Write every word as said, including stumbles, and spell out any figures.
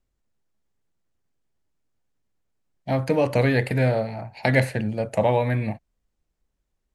أو بتبقى طرية كده، حاجة في الطراوة منه.